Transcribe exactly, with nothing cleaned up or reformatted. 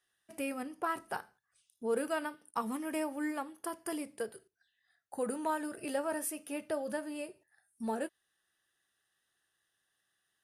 தேவன் பார்த்தான். ஒரு கணம் அவனுடைய உள்ளம் தத்தளித்தது. கொடும்பாளூர் இளவரசி கேட்ட உதவியை மறு